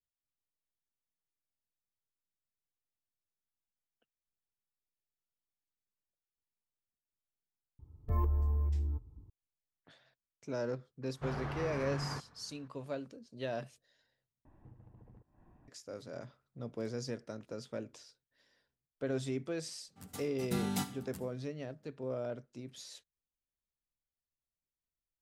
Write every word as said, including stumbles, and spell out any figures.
Claro, después de que hagas cinco faltas, ya está, o sea, no puedes hacer tantas faltas. Pero sí, pues eh, yo te puedo enseñar, te puedo dar tips